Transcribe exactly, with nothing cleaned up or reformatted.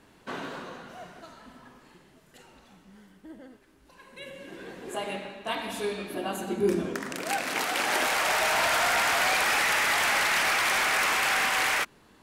Sage Dankeschön und verlasse die Bühne.